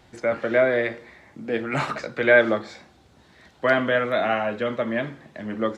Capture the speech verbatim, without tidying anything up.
Esta pelea de, de vlogs, pelea de vlogs. Pueden ver a John también en mi vlog.